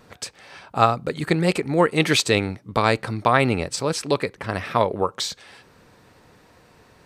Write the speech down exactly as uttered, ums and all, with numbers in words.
Uh, but you can make it more interesting by combining it. So let's look at kind of how it works.